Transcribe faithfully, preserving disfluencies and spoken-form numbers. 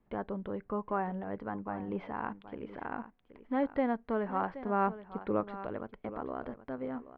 ja tuntui koko ajan löytyvän vain lisää ja lisää. Näytteenotto oli haastavaa ja tulokset olivat epäluotettavia.